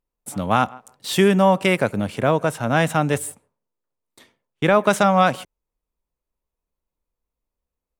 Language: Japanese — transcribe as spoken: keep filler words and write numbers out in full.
のは収納計画の平岡早苗さんです。平岡さんは